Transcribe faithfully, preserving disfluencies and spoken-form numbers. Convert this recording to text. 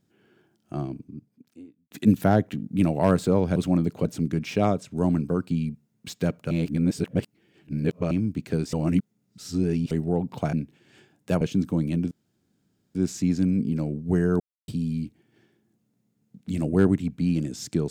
Um, in fact, you know, R S L was one of the quite some good shots. Roman Berkey stepped up in this game because he's a world class. That question's going into this season. You know, where he, you know, where would he be in his skill